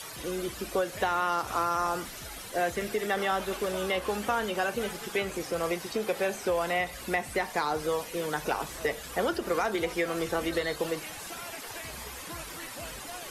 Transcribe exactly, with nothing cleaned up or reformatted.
in difficoltà, a eh, sentirmi a mio agio con i miei compagni, che alla fine, se ci pensi, sono venticinque persone messe a caso in una classe. È molto probabile che io non mi trovi bene con